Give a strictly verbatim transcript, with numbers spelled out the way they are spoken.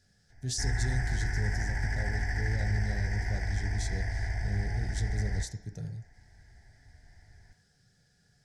Wiesz co, dzięki, że ty o to zapytałeś, bo ja nie miałem odwagi, żeby się, żeby zadać to pytanie.